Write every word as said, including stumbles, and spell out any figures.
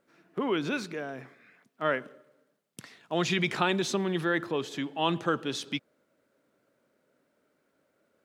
Who is this guy? All right. I want you to be kind to someone you're very close to on purpose.